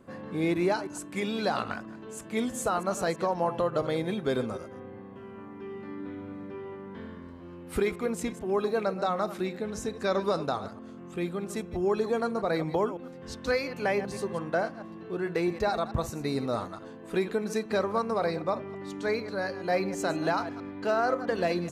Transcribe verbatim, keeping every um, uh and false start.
Area സ്കില്ലാണ്. Skills ആണ് psychomotor ഡൊമൈനിൽ വരുന്നത്. ഫ്രീക്വൻസി പോളിഗൺ എന്താണ്? ഫ്രീക്വൻസി കർവ് എന്താണ്? ഫ്രീക്വൻസി പോളിഗൺ എന്ന് പറയുമ്പോൾ സ്ട്രെയിറ്റ് ലൈൻസ് കൊണ്ട് ഒരു ഡേറ്റ റെപ്രസെന്റ് ചെയ്യുന്നതാണ്. ഫ്രീക്വൻസി കർവ് എന്ന് പറയുമ്പോൾ സ്ട്രെയിറ്റ് ലൈൻസ് അല്ല, കർവ്ഡ് ലൈൻസ്